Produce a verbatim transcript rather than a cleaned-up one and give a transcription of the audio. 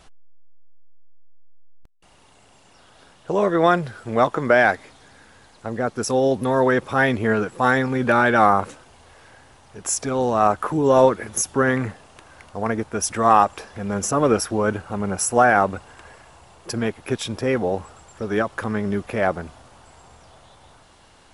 Hello everyone, and welcome back. I've got this old Norway pine here that finally died off. It's still uh, cool out in spring. I want to get this dropped, and then some of this wood I'm going to slab to make a kitchen table for the upcoming new cabin.